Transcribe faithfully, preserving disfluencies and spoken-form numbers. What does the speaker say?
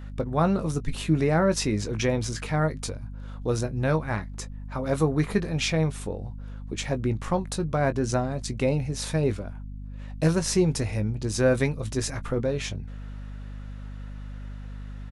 But one of the peculiarities of James's character was that no act, however wicked and shameful, which had been prompted by a desire to gain his favour, ever seemed to him deserving of disapprobation.